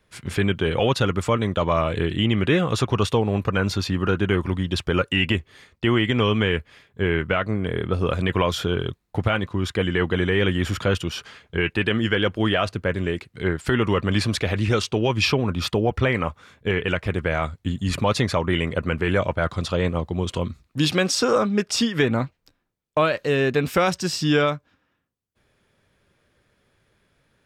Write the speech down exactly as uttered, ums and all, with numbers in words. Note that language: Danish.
finde et øh, overtal af befolkningen, der var øh, enige med det, og så kunne der stå nogen på den anden side og sige, at det der økologi, det spiller ikke. Det er jo ikke noget med øh, hverken, øh, hvad hedder han, Nicolaus øh, Copernicus, Galileo Galilei eller Jesus Kristus. Øh, det er dem, I vælger at bruge i jeres debatindlæg. Øh, føler du, at man ligesom skal have de her store visioner, de store planer, øh, eller kan det være i, i småtingsafdelingen, at man vælger at være kontrarianer og gå mod strøm? Hvis man sidder med ti venner, og øh, den første siger,